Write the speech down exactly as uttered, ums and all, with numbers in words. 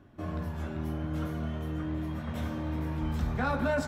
God bless.